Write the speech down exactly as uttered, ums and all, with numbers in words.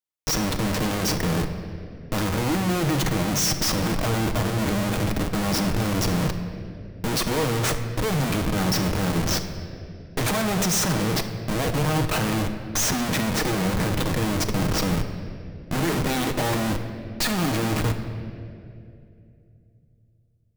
some twenty years ago. I have a remortgage once, so I owe one hundred fifty thousand pounds on it. It's worth four hundred thousand pounds. If I were to sell it, what would I pay C G T or capital gains tax on? Would it be on two hundred